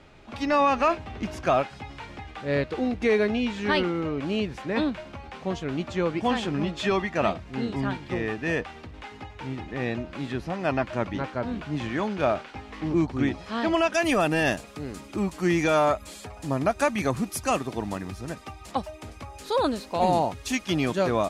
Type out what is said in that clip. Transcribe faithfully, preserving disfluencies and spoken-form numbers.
沖縄がいつか、えっと運慶がにじゅうにですね、はい、うん、今週の日曜日今週の日曜日から、はい、運慶で、えー、にじゅうさんが中日、中日にじゅうよんがウークイ、はい、でも中にはね、うん、ウークイが、まあ、中日がふつかあるところもありますよね。あ、そうなんですか、うん、地域によっては